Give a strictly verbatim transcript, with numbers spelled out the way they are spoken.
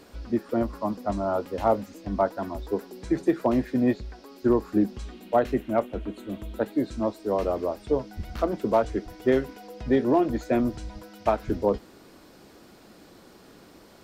different front cameras. They have December camera. So fifty for Infinix Zero Flip, why take me up thirty-two? thirty-two is not still all that bad. So coming to battery, they they run the same battery, but